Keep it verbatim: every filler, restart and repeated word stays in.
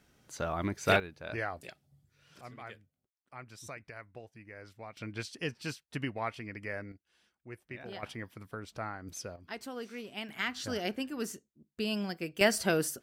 So I'm excited yeah. to. Yeah, yeah. I'm I'm, I'm just psyched to have both of you guys watching. Just it's just to be watching it again with people yeah. watching it for the first time. So I totally agree. And actually, yeah. I think it was being like a guest host